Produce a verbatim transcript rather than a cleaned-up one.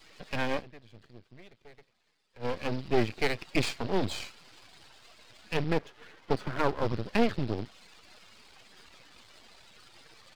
Uh, dit is een gereformeerde kerk. Uh, en deze kerk is van ons. En met dat verhaal over het eigendom